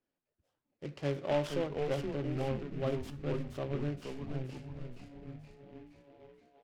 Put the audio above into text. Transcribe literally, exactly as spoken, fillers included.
It has also attracted more widespread coverage and